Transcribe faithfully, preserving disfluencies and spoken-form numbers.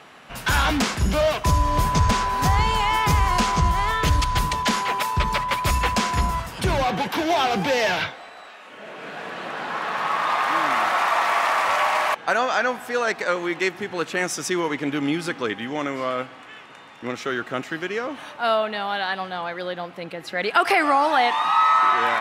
I'm the adorable koala bear. I don't. I don't feel like uh, we gave people a chance to see what we can do musically. Do you want to? Uh, you want to show your country video? Oh no, I, I don't know. I really don't think it's ready. Okay, roll it. Yeah.